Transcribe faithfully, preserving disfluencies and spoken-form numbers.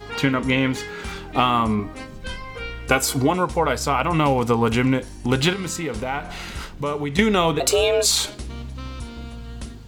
tune-up games. Um, that's one report I saw. I don't know the legitimate legitimacy of that, but we do know that teams